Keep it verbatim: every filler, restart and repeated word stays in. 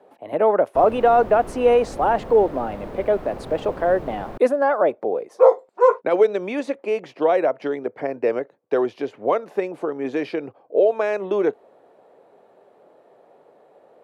And head over to foggydog.ca slash goldmine and pick out that special card now. Isn't that right, boys? Now, when the music gigs dried up during the pandemic, there was just one thing for a musician, Old Man Luda